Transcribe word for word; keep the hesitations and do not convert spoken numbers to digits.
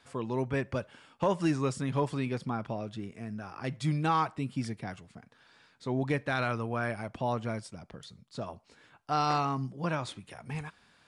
for a little bit, but hopefully he's listening. Hopefully he gets my apology. And uh, I do not think he's a casual fan. So we'll get that out of the way. I apologize to that person. So um, what else we got? Man,